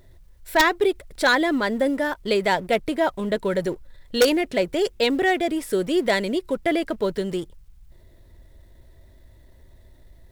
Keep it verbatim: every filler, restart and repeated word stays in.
Fabric చాలా మందంగా లేదా గట్టిగా ఉండకూడదు, లేనట్లయితే ఎంబ్రాయిడరీ సూది దానిని కుట్టలేకపోతుంది.